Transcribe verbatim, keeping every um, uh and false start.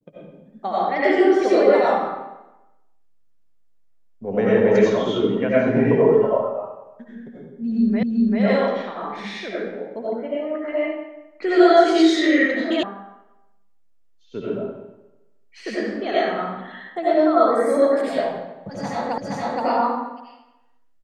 哦，那这东西有味道。我没我没尝试过，应该是肯定有味道的吧？你没有尝试过？OK OK，这个东西是通电，是的，是通电的啊。那个放了十多个手，我想一想，我想一想啊，